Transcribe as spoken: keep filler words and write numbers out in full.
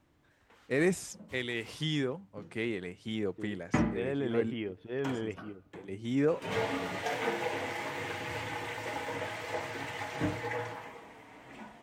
Eres elegido, ok, elegido, sí, pilas. Soy el elegido, soy el elegido. Elegido.